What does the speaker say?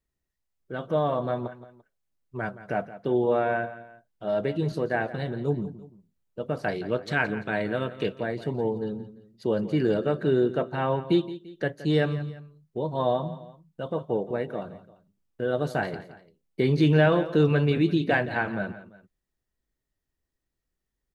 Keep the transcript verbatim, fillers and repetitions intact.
แล้วก็มาหมักหมักกับตัวเอ่อเบกกิ้งโซดาเพื่อให้มันนุ่มแล้วก็ใส่รสชาติลงไปแล้วก็เก็บไว้ชั่วโมงหนึ่งส่วนที่เหลือก็คือกะเพราพริกกระเทียมหัวหอมแล้วก็โขลกไว้ก่อนแล้วเราก็ใส่แต่จริงๆแล้วคือมันมีวิธีการทำอ่ะ